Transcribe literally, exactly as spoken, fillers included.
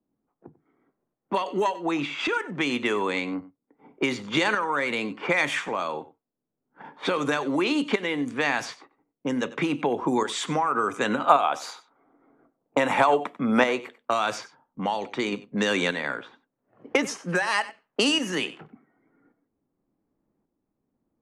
But what we should be doing is generating cash flow so that we can invest in the people who are smarter than us and help make us multi-millionaires. It's that easy.